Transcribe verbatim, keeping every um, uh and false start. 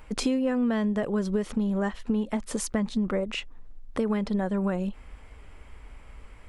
The two young men that was with me left me at Suspension Bridge. They went another way.